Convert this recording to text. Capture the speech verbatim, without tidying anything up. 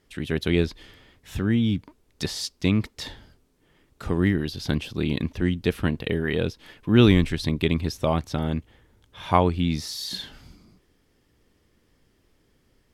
Three, right? So he has three distinct careers, essentially, in three different areas. Really interesting getting his thoughts on how he's